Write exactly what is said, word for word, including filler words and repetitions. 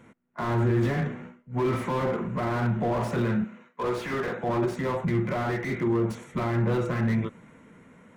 As regent, Wilfrid van Borselen pursued a policy of neutrality towards Flanders and England.